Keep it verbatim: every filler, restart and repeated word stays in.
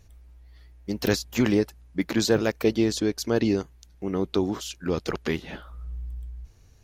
Mientras Juliet ve cruzar la calle de su ex-marido, un autobús lo atropella.